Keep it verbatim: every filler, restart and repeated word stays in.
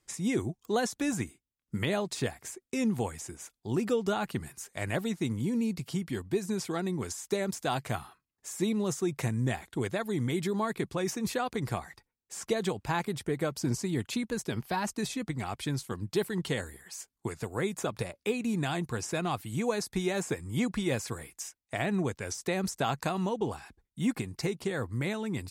you less busy. Mail checks, invoices, legal documents, and everything you need to keep your business running with Stamps dot com. Seamlessly connect with every major marketplace and shopping cart. Schedule package pickups and see your cheapest and fastest shipping options from different carriers, with rates up to eighty-nine percent off U S P S and U P S rates. And with the Stamps dot com mobile app, you can take care of mailing and